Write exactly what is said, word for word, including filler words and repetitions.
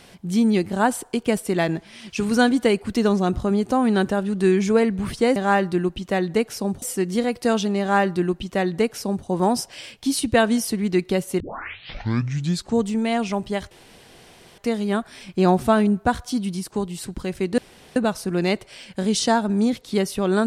Digne, Grasse et Castellane. Je vous invite à écouter dans un premier temps une interview de Joël Bouffiez, général de l'hôpital d'Aix-en-Provence, directeur général de l'hôpital d'Aix-en-Provence, qui supervise celui de Castellane. Du discours du maire Jean-Pierre Terrien et enfin une partie du discours du sous-préfet de Barcelonnette, Richard Mir, qui assure l'intérêt